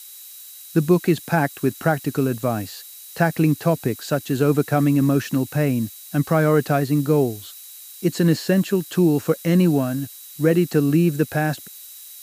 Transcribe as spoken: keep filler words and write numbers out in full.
The book is packed with practical advice, tackling topics such as overcoming emotional pain and prioritizing goals. It's an essential tool for anyone ready to leave the past